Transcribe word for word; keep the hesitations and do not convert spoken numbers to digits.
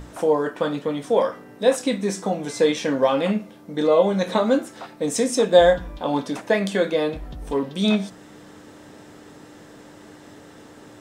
for twenty twenty-four? Let's keep this conversation running below in the comments, and since you're there, I want to thank you again for being